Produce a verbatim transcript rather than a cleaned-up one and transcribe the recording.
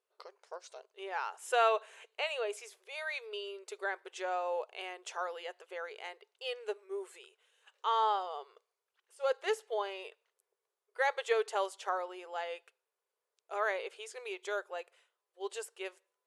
good person. Yeah. So, anyways, he's very mean to Grandpa Joe and Charlie at the very end in the movie. Um, so at this point, Grandpa Joe tells Charlie, like, all right, if he's gonna be a jerk, like, we'll just give